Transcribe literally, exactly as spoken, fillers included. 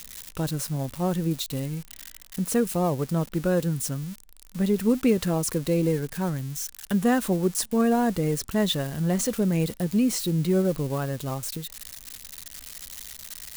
but a small part of each day, and so far would not be burdensome. But it would be a task of daily recurrence, and therefore would spoil our day's pleasure unless it were made at least endurable while it lasted.